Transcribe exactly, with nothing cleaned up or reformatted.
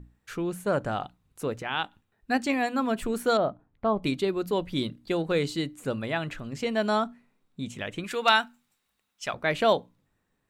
出色的作家。那既然那么出色，到底这部作品又会是怎么样呈现的呢？一起来听说吧。小怪兽